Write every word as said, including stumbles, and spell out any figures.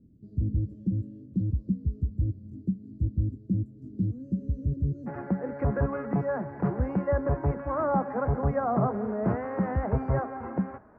الكبر والديه طويله ما في فاكرك ويا